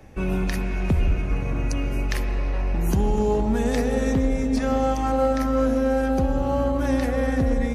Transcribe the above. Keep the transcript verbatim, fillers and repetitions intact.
वो मेरी जान है, वो मेरी